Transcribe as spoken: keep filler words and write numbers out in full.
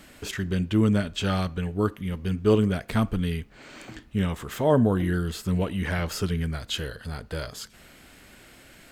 been doing that job, been working, you know, been building that company, you know, for far more years than what you have sitting in that chair, in that desk.